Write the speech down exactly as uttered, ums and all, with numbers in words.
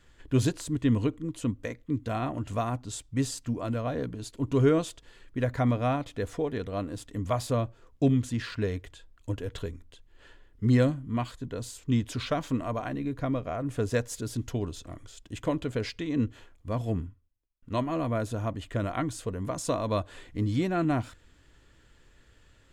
Du sitzt mit dem Rücken zum Becken da und wartest, bis du an der Reihe bist. Und du hörst, wie der Kamerad, der vor dir dran ist, im Wasser um sich schlägt und ertrinkt. Mir machte das nie zu schaffen, aber einige Kameraden versetzte es in Todesangst. Ich konnte verstehen, warum. Normalerweise habe ich keine Angst vor dem Wasser, aber in jener Nacht